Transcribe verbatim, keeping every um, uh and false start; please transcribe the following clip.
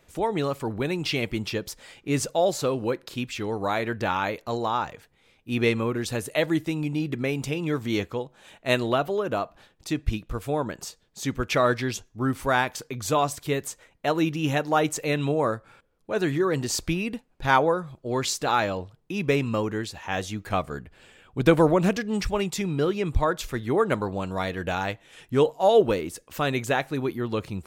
Formula for winning championships is also what keeps your ride or die alive. eBay Motors has everything you need to maintain your vehicle and level it up to peak performance. Superchargers, roof racks, exhaust kits, L E D headlights, and more. Whether you're into speed, power, or style, eBay Motors has you covered. With over one hundred twenty-two million parts for your number one ride or die, you'll always find exactly what you're looking